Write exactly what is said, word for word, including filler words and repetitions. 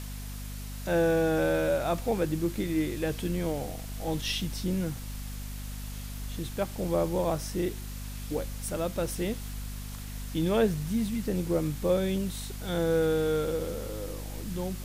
Euh, après on va débloquer les, la tenue en, en chitine. J'espère qu'on va avoir assez. Ouais, ça va passer. Il nous reste dix-huit engram points. Euh, donc